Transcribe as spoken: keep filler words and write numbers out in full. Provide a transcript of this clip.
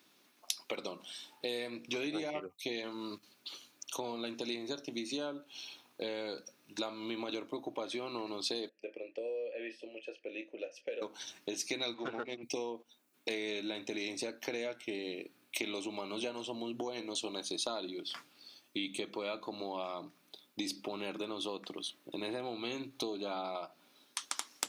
Perdón. Eh, yo diría Tranquilo. que um, con la inteligencia artificial, eh, la, mi mayor preocupación, o no sé, de pronto he visto muchas películas, pero es que en algún momento eh, la inteligencia crea que, que los humanos ya no somos buenos o necesarios y que pueda como a disponer de nosotros. En ese momento ya